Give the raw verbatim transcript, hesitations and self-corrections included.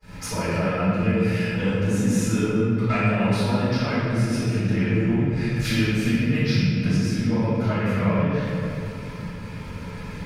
Zwei, drei andere. Das ist eine Auswahlentscheidung, das ist ein Kriterium für, für die Menschen. Das ist überhaupt keine Frage.